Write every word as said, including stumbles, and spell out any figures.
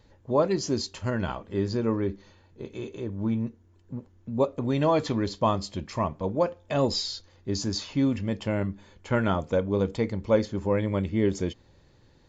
What is this turnout? Is it a re, it, it, we what we know it's a response to Trump, but what else is this huge midterm turnout that will have taken place before anyone hears this?